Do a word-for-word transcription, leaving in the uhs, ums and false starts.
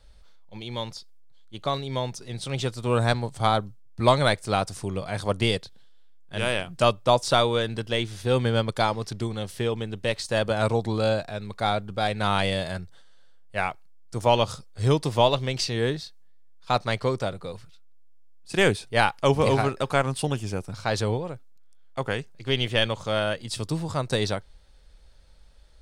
om iemand... Je kan iemand in het zonnetje zetten door hem of haar belangrijk te laten voelen en gewaardeerd. En ja, ja. Dat, dat zouden we in het leven veel meer met elkaar moeten doen en veel minder backstabben en roddelen en elkaar erbij naaien. En ja, toevallig, heel toevallig, mink serieus, gaat mijn quote daar ook over. Serieus? Ja. Over, over ga, elkaar in het zonnetje zetten? Ga je zo horen. Oké. Okay. Ik weet niet of jij nog uh, iets wil toevoegen aan Theezak.